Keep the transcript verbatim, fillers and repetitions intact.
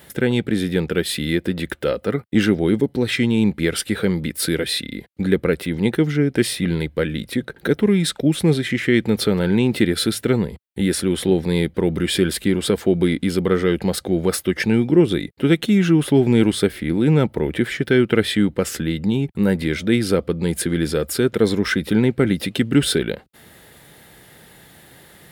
В стране президент России – это диктатор и живое воплощение имперских амбиций России. Для противников же это сильный политик, который искусно защищает национальные интересы страны. Если условные пробрюссельские русофобы изображают Москву восточной угрозой, то такие же условные русофилы, напротив, считают Россию последней надеждой западной цивилизации от разрушительной политики Брюсселя.